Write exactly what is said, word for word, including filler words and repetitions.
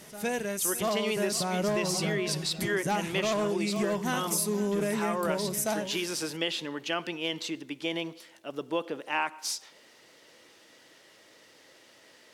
So we're continuing this, this series, Spirit and Mission. The Holy Spirit comes to empower us for Jesus' mission. And we're jumping into the beginning of the book of Acts.